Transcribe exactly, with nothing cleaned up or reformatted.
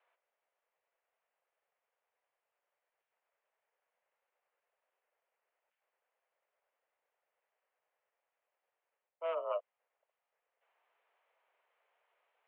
হুম, হুম।